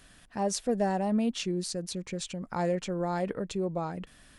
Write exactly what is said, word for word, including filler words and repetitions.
"As for that I may choose," said Sir Tristram, "either to ride or to abide."